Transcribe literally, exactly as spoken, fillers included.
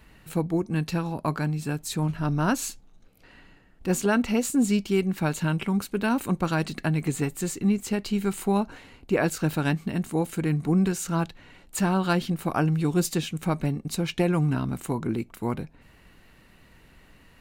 verbotene Terrororganisation Hamas. Das Land Hessen sieht jedenfalls Handlungsbedarf und bereitet eine Gesetzesinitiative vor, die als Referentenentwurf für den Bundesrat zahlreichen, vor allem juristischen Verbänden zur Stellungnahme vorgelegt wurde.